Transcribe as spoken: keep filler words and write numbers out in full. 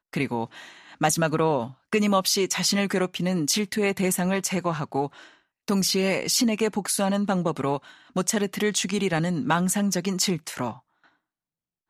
그리고 마지막으로 끊임없이 자신을 괴롭히는 질투의 대상을 제거하고 동시에 신에게 복수하는 방법으로 모차르트를 죽이리라는 망상적인 질투로